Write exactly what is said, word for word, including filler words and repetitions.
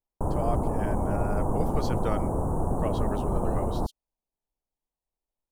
talk, and uh, both of us have done crossovers with other hosts.